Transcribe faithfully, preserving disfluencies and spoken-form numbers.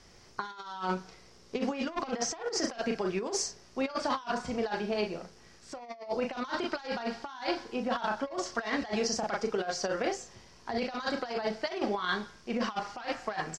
Um, if we look on the services that people use, we also have a similar behavior. So we can multiply by five if you have a close friend that uses a particular service, and you can multiply by thirty-one if you have five friends